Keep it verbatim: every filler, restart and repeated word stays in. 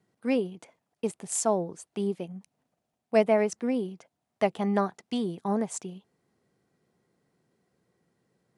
Greed is the soul's thieving. Where there is greed, there cannot be honesty.